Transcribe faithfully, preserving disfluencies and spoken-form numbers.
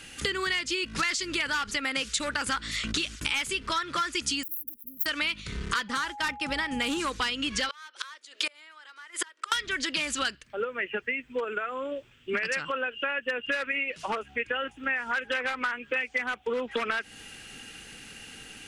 Afternoon है जी। Question किया था आपसे मैंने एक छोटा सा कि ऐसी कौन कौन सी चीज फ्यूचर में आधार कार्ड के बिना नहीं हो पाएंगी। जवाब आ चुके हैं और हमारे साथ कौन जुड़ चुके हैं इस वक्त। हेलो, मैं सतीश बोल रहा हूँ। मेरे अच्छा। को लगता है जैसे अभी हॉस्पिटल्स में हर जगह मांगते हैं कि हाँ प्रूफ होना